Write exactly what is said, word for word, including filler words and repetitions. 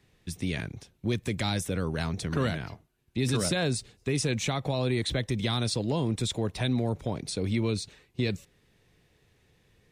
is the end with the guys that are around him Correct. right now. Because Correct. it says, they said shot quality expected Giannis alone to score ten more points. So he was, he had